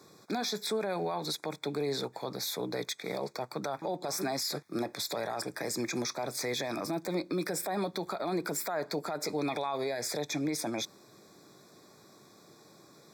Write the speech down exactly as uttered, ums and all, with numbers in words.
Naše cure u autosportu grizu ko da su dečki, jel? Tako da opasne su. Ne postoji razlika između muškarca i žena. Znate, mi, mi kad stavimo tu, oni kad stave tu kacigu na glavu, ja je srećom nisam još